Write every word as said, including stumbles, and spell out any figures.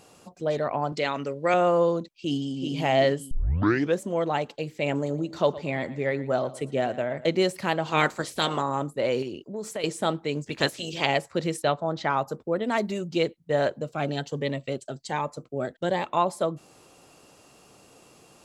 Later on down the road, he, he has made us more like a family, and we co-parent very well together. It is kind of hard for some moms. They will say some things because he has put himself on child support, and I do get the, the financial benefits of child support, but I also